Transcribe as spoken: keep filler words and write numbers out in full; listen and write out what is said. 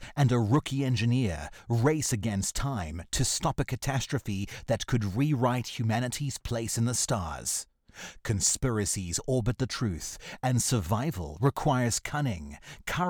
and a rookie engineer race against time to stop a catastrophe that could rewrite humanity's place in the stars. Conspiracies orbit the truth, and survival requires cunning, courage,